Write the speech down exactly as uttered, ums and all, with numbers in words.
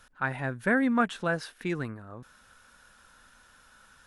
I have very much less feeling of